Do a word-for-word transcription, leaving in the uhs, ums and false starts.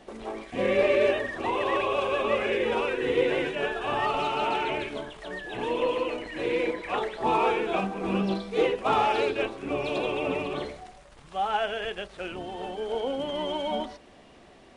Waldeslos